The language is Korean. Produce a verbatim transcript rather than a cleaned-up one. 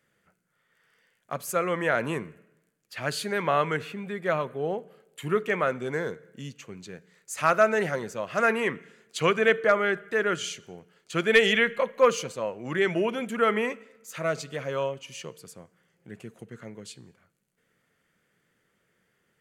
압살롬이 아닌 자신의 마음을 힘들게 하고 두렵게 만드는 이 존재, 사단을 향해서 하나님, 저들의 뺨을 때려주시고 저들의 이를 꺾어주셔서 우리의 모든 두려움이 사라지게 하여 주시옵소서, 이렇게 고백한 것입니다.